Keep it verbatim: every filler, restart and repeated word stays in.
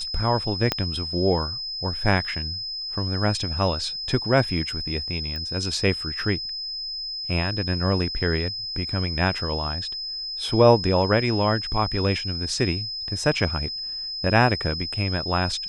Powerful victims of war or faction from the rest of Hellas took refuge with the Athenians as a safe retreat, and in an early period, becoming naturalized, swelled the already large population of the city to such a height that Attica became at last